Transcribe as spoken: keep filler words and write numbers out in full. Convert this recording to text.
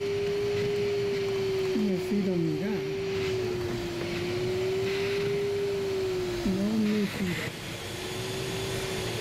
이게 수위동입니다. 너무 있습니다.